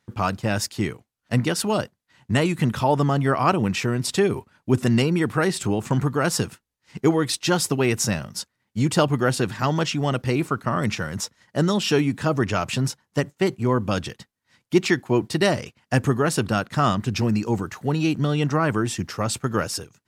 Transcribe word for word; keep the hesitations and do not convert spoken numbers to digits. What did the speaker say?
podcast queue. And guess what? Now you can call them on your auto insurance too with the Name Your Price tool from Progressive. It works just the way it sounds. You tell Progressive how much you want to pay for car insurance, and they'll show you coverage options that fit your budget. Get your quote today at Progressive dot com to join the over twenty-eight million drivers who trust Progressive.